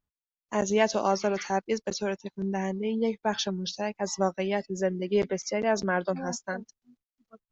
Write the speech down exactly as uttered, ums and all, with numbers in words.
اذیت و آزار و تبعیض به طور تکان دهنده‌ای یک بخش مشترک از واقعیت زندگی بسیاری از مردم هستند.